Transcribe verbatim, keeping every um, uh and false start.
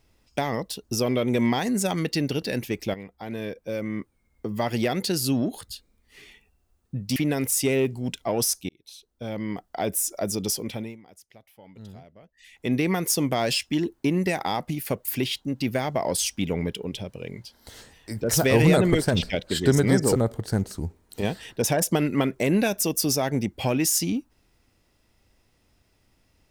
Bart, sondern gemeinsam mit den Drittentwicklern eine ähm, Variante sucht, die finanziell gut ausgeht, ähm, als, also das Unternehmen als Plattformbetreiber, mhm. indem man zum Beispiel in der A P I verpflichtend die Werbeausspielung mit unterbringt. Das Klar, wäre ja eine Möglichkeit gewesen. Stimme dir zu hundert Prozent zu. Ja? Das heißt, man, man ändert sozusagen die Policy